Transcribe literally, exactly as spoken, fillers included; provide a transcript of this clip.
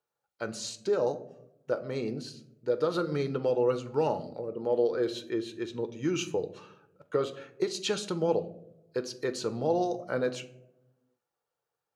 And still, that means, that doesn't mean the model is wrong or the model is, is, is not useful, because it's just a model. It's, it's a model and it's